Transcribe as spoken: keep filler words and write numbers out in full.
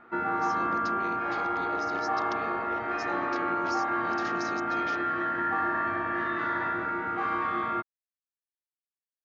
Salvatore can be accessed via Salvatore's metro station.